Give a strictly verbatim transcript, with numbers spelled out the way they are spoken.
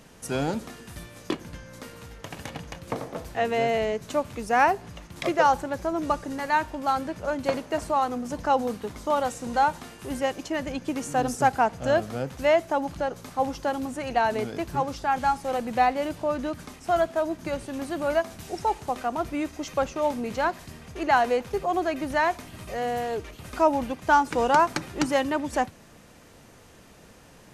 Evet, çok güzel. Bir de hatırlatalım, bakın neler kullandık. Öncelikle soğanımızı kavurduk. Sonrasında üzerine içine de iki diş sarımsak attık. Evet. Ve tavuklar, havuçlarımızı ilave ettik. Evet. Havuçlardan sonra biberleri koyduk. Sonra tavuk göğsümüzü böyle ufak ufak ama büyük kuşbaşı olmayacak ilave ettik. Onu da güzel e, kavurduktan sonra üzerine bu sefer